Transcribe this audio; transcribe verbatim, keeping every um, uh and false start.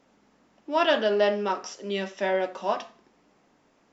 what are the landmarks near Farrer Court